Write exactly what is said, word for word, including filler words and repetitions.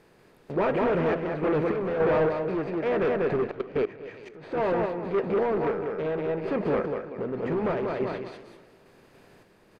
Watch what happens when a female mouse is added to its cage. The songs get longer and simpler when the two mice